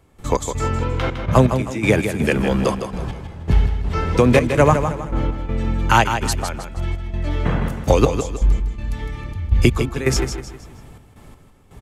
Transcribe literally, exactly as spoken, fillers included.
Aunque llegue al fin del mundo, donde hay trabajo, hay esperanza. O dos, y con creces